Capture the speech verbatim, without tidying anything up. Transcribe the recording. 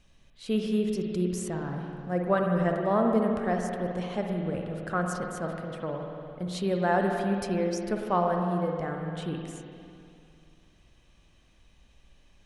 She heaved a deep sigh, like one who had long been oppressed with the heavy weight of constant self-control, and she allowed a few tears to fall unheeded down her cheeks.